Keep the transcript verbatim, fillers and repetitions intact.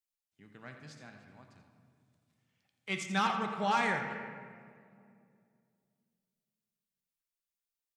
You can write this down if you want to. It's not required.